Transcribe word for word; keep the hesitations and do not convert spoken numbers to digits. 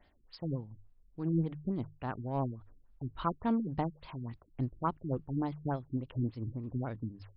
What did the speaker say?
So, when we had finished that wall, I popped on my best hat and plopped out by myself into Kensington Gardens.